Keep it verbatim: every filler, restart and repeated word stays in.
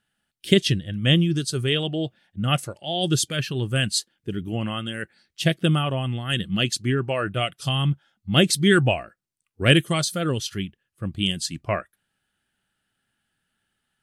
kitchen and menu that's available, and not for all the special events that are going on there. Check them out online at mikes beer bar dot com. Mike's Beer Bar, right across Federal Street from P N C Park.